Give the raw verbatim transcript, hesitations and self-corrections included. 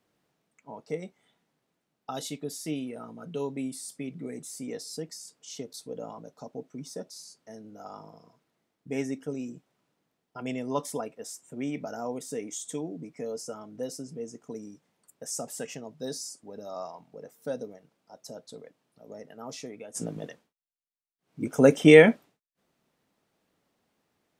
Okay, as you can see, um, Adobe SpeedGrade C S six ships with um, a couple presets, and uh, basically, I mean, it looks like it's three, but I always say it's two because um, this is basically a subsection of this with um, with a feathering attached to it. All right, and I'll show you guys in a minute. You click here,